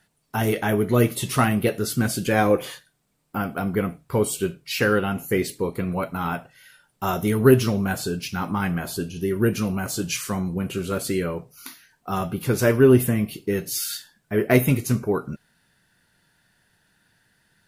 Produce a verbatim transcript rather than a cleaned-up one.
I, I would like to try and get this message out. I'm, I'm going to post it, share it on Facebook and whatnot. Uh, the original message, not my message, the original message from Winters S E O, uh, because I really think it's, I, I think it's important.